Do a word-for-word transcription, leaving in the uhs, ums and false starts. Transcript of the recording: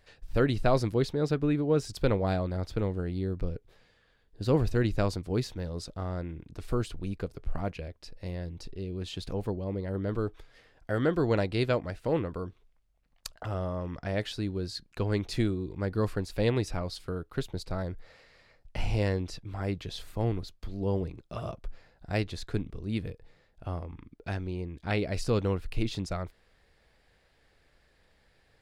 thirty thousand voicemails, I believe it was. It's been a while now. It's been over a year, but there's over thirty thousand voicemails on the first week of the project, and it was just overwhelming. I remember, I remember when I gave out my phone number, um, I actually was going to my girlfriend's family's house for Christmas time, and my just phone was blowing up. I just couldn't believe it. Um, I mean, I, I still had notifications on.